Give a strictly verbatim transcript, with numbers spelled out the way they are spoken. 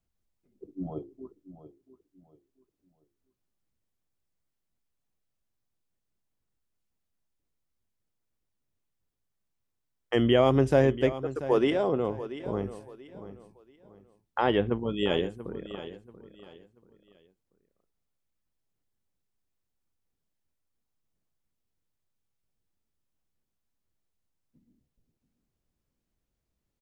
Muy, muy, muy, muy, muy, muy. ¿Enviabas mensajes de texto? ¿Se podía o no? ¿Cómo es? Ah, ya se podía, ya se podía. Ya se podía.